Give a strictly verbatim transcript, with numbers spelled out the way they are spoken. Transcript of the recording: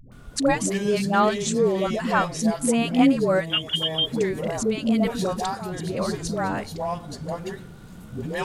expressing the acknowledged rule of the house and saying any word that was construed as being inimical to Crosby or his bride.